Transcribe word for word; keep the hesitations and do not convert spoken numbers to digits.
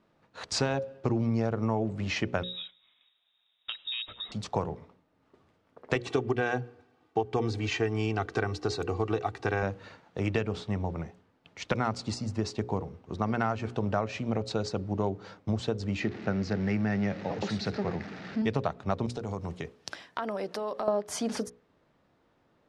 chce průměrnou výši penze tisíc korun. Teď to bude po tom zvýšení, na kterém jste se dohodli a které jde do sněmovny. čtrnáct tisíc dvě stě korun. To znamená, že v tom dalším roce se budou muset zvýšit penze nejméně o osm set korun. Je to tak? Na tom jste dohodnuti? Ano, je to uh, cíl